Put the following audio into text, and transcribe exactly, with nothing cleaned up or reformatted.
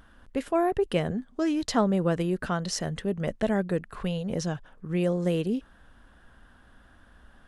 Before I begin, will you tell me whether you condescend to admit that our good queen is a real lady?"